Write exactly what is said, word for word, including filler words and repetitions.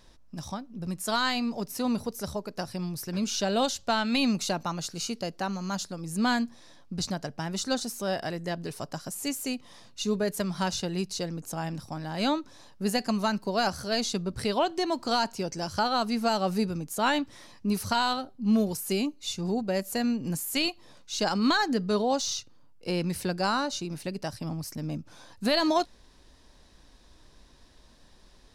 נכון. במצרים הוציאו מחוץ לחוק את האחים המוסלמים שלוש פעמים, כשהפעם השלישית הייתה ממש לא מזמן, בשנת אלפיים ושלוש עשרה, על ידי עבד אל פתאח א-סיסי, שהוא בעצם השליט של מצרים נכון להיום, וזה כמובן קורה אחרי שבבחירות דמוקרטיות, לאחר האביב הערבי במצרים, נבחר מורסי, שהוא בעצם נשיא שעמד בראש אה, מפלגה, שהיא מפלגת האחים המוסלמים. ולמרות